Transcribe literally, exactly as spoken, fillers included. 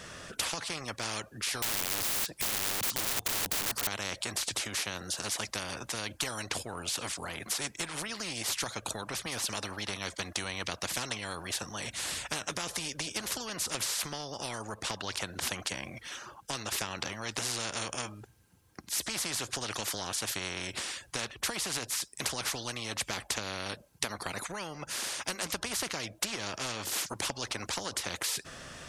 talking about juries and local democratic institutions as like the, the guarantors of rights, it, it really struck a chord with me with some other reading I've been doing about the founding era recently, uh, about the, the influence of small r Republican thinking on the founding, right? This is a, a, a species of political philosophy that traces its intellectual lineage back to democratic Rome, and, and the basic idea of Republican politics